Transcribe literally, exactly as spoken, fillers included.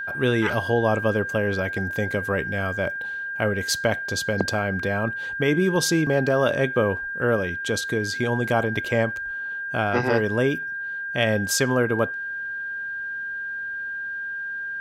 Not really a whole lot of other players I can think of right now that I would expect to spend time down. Maybe we'll see Mandela Egbo early, just because he only got into camp uh, mm-hmm. very late, and similar to what